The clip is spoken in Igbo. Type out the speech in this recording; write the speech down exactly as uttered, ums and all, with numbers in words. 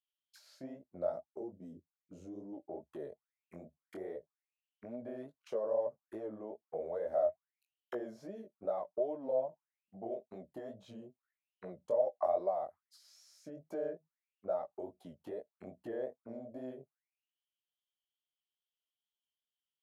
si na obi zuru oke nke ndị chọrọ ịlụ onwe ha. Ezinụlọ bụ nke ji ntọala site na okike nke ndị